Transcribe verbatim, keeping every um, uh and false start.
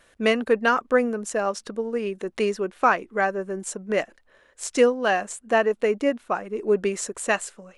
Men could not bring themselves to believe that these would fight rather than submit, still less that if they did fight it would be successfully.